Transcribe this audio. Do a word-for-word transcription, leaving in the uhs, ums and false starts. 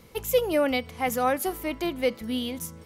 Mixing unit has also fitted with wheels